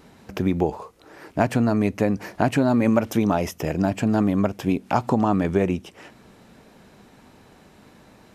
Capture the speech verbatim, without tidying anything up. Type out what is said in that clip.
Mŕtvý Boh. Na čo nám je ten, na čo nám je mŕtvý majster? Na čo nám je mŕtvý? Ako máme veriť